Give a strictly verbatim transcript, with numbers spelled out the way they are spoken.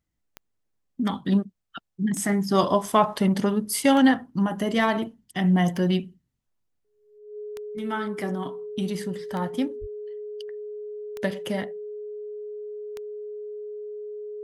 No, in- nel senso ho fatto introduzione, materiali e metodi. Mi mancano i risultati perché